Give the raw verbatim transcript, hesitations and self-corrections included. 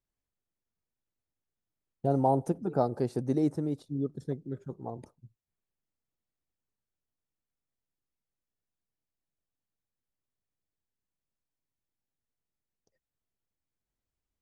Yani mantıklı kanka, işte dil eğitimi için yurt dışına gitmek çok mantıklı.